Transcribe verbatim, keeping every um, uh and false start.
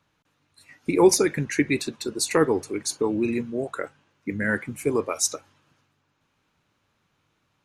He also contributed to the struggle to expel William Walker, the American filibuster.